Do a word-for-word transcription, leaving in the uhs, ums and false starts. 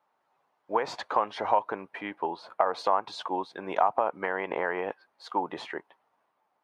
West Conshohocken pupils are assigned to schools in the Upper Merion Area School District.